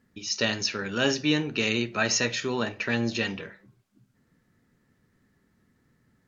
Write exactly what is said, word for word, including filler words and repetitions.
E stands for lesbian, gay, bisexual, and transgender.